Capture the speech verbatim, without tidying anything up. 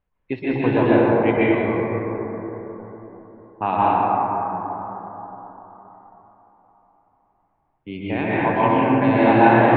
किसने खोजा था रेडियो? हाँ ठीक है, ऑप्शन पहला है